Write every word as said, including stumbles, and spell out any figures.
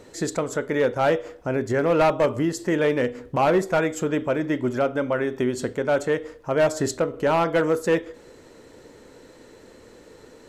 System સક્રિય થાય અને જેનો લાભ વીસથી લઈને બાવીસ તારીખ સુધી ફરીથી ગુજરાતને મળે તેવી શક્યતા છે. હવે આ સિસ્ટમ ક્યાં આગળ વધશે